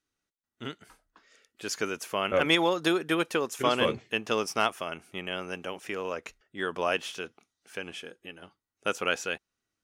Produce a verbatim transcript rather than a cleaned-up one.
Mm. Just because it's fun. Oh. I mean, well, do it do it till it's it fun, fun. And, until it's not fun, you know, and then don't feel like you're obliged to finish it, you know. That's what I say.